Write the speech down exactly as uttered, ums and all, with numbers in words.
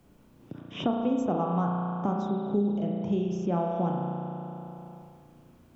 Shaffiq Selamat, Tan Soo Khoon and Tay Seow Huah.